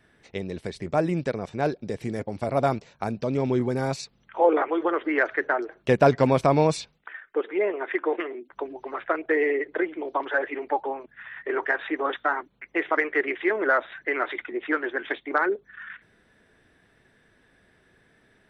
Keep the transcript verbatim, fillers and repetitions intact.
en el Festival Internacional de Cine Ponferrada. Antonio, muy buenas. Hola, muy buenos días, ¿qué tal? ¿Qué tal, cómo estamos? Pues bien, así con, con, con bastante ritmo, vamos a decir un poco en lo que ha sido esta esta veinte edición en las, en las inscripciones del festival.